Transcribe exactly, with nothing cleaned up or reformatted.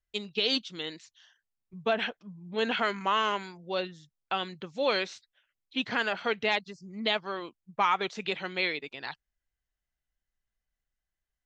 engagements. But when her mom was um divorced, she kind of her dad just never bothered to get her married again.